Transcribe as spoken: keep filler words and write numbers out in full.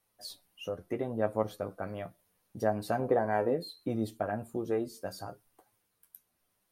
Els soldats sortiren llavors del camió, llançant granades i disparant fusells d'assalt.